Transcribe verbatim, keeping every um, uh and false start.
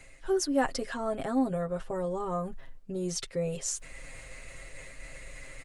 "Suppose we got to calling Eleanor before long," mused Grace.